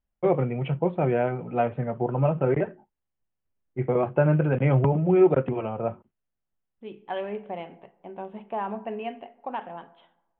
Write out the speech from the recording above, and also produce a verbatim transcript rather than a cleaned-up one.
Luego aprendí muchas cosas, había, la de Singapur no me la sabía y fue bastante entretenido, un juego muy educativo, la verdad. Sí, algo diferente. Entonces quedamos pendientes con la revancha.